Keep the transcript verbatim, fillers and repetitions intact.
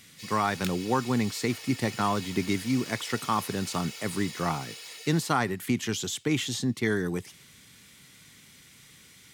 Drive, an award-winning safety technology to give you extra confidence on every drive. Inside, it features a spacious interior with